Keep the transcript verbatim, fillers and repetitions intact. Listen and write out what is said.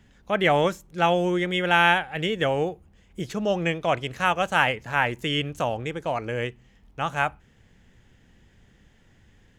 ก็เดี๋ยวเรายังมีเวลาอันนี้เดี๋ยวอีกชั่วโมงหนึ่งก่อนกินข้าวก็ถ่ายถ่ายซีนสองนี่ไปก่อนเลยเนาะครับ